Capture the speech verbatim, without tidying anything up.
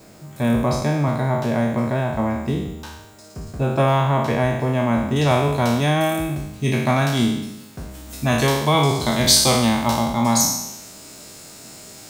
Saya lepaskan, maka H P iPhone kalian akan mati. Setelah H P iPhone-nya mati, lalu kalian hidupkan lagi. Nah, coba buka App Store-nya, apakah masuk?